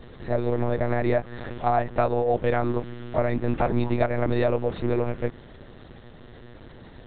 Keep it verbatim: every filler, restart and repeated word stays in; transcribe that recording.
el gobierno de Canarias ha estado operando para intentar mitigar en la medida de lo posible los efectos